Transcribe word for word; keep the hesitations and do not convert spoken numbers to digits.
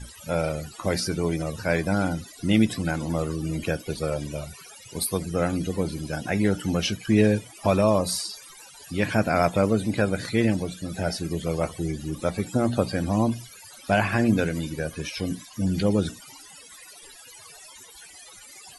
کایسدو و اینا رو خریدن نمیتونن اونا رو نیمکت بذارن و استاد دارن اونجا بازی میدن. اگه یادتون باشه توی پالاس یه خط عقب‌تر بازی میکرد و خیلی هم بازیکن تاثیرگذار و خوبی بود و فکر کنم تاتنهام برای همین داره میگیرتش، چون اونجا بازی